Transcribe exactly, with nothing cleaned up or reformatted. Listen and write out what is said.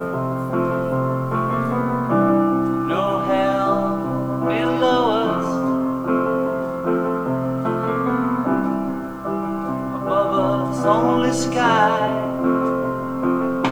No hell below us, above us only sky.